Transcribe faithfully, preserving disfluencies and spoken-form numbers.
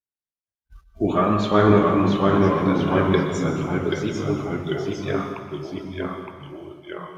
Uran zweihundertacht, zweihundertacht, zweihundertacht, zweihundertsieben, ja.